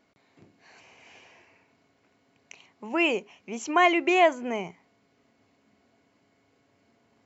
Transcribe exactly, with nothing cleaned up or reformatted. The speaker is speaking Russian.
вы весьма любезны.